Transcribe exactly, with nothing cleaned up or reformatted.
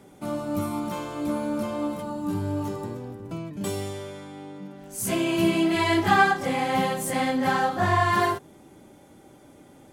Sing and I'll dance and I'll laugh.